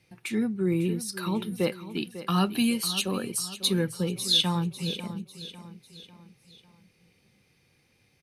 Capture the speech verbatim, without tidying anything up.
Drew Brees called Vic the obvious choice to replace Sean Payton.